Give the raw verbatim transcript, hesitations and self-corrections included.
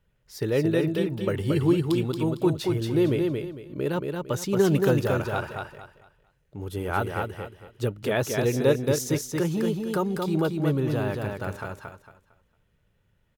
Cylinder की बढ़ी हुई कीमतों को झेलने में मेरा पसीना निकल जा रहा है। मुझे याद है जब गैस सिलेंडर इससे कहीं कम कीमत में मिल जाया करता था।